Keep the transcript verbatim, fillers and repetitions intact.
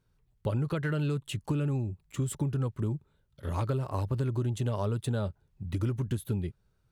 పన్ను కట్టడంలో చిక్కులను చూసుకుంటున్నప్పుడు రాగల ఆపదల గురించిన ఆలోచన దిగులు పుట్టిస్తుంది.